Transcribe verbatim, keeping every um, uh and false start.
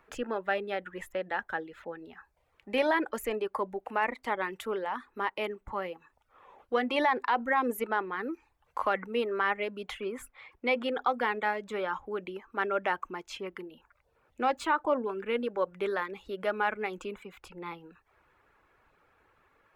timo Vineyard Reseda, California. Dylan osendiko buk mar Tarantula ma en poem. Wuon Dylan, Abraham Zimmerman, kod min mare Beatrice ne gin oganda Jo-Yahudi manodak machiegni. Nochako luongre ni Bob Dylan higa mar nineteen fifty-nine.